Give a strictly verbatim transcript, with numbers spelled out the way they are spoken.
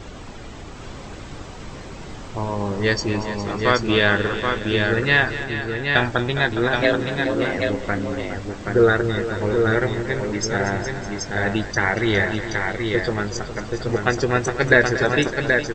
Oh, iya sih, Oh, iya apa sih, biar apa biar tujuannya tujuannya yang penting yang adalah penting yang penting ilmunya adalah ya, bukan ilmunya ya, bukan gelarnya itu. Kalau gelar gelarnya. mungkin Kalau bisa gelar mungkin bisa eh, dicari ya. eh, dicari Itu ya. cuman Itu cuman sekedar, itu cuman bukan cuman sekedar bukan sih, cuman tapi sekedar